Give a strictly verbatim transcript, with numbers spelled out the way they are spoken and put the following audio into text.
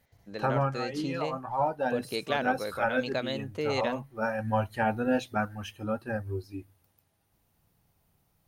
del norte de توانایی Chile, آنها در porque استفاده claro, از pues, خرد económicamente eran بی‌انتها و اعمال کردنش بر مشکلات امروزی